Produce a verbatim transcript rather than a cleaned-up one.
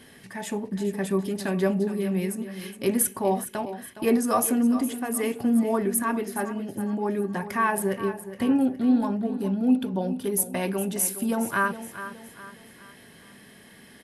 cachorro, de cachorro quente, não, de hambúrguer mesmo. Eles cortam e eles gostam muito de fazer com molho, sabe? Eles fazem um, um molho da casa. Eu, tem um, um hambúrguer muito bom que eles pegam, desfiam a